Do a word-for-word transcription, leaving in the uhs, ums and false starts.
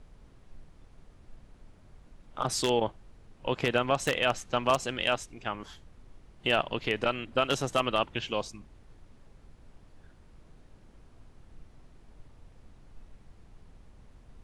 Ach so. Okay, dann war es der erste, dann war es im ersten Kampf. Ja, okay, dann, dann ist das damit abgeschlossen.